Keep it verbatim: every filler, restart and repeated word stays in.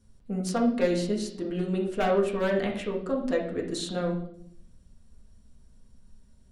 In some cases, the blooming flowers were in actual contact with the snow.